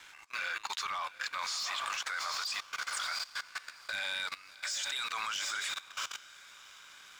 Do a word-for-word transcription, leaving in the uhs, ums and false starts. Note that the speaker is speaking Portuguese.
uh, cultural, que não se circunscreve à bacia mediterrânea, uh, que se estende a uma geografia